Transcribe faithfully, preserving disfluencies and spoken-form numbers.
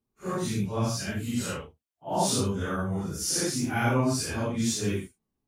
Protein Plus, and Keto. Also, there are more than sixty add-ons to help you stay